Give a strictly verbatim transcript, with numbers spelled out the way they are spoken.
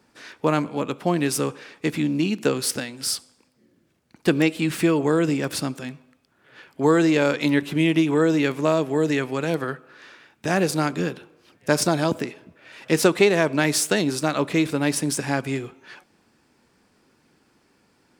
What I'm, what the point is, though, if you need those things to make you feel worthy of something, worthy of, in your community, worthy of love, worthy of whatever, that is not good. That's not healthy. It's okay to have nice things. It's not okay for the nice things to have you.